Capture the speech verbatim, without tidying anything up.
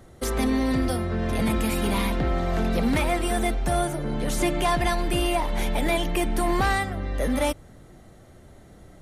Este mundo tiene que girar y en medio de todo yo sé que habrá un día en el que tu mano tendré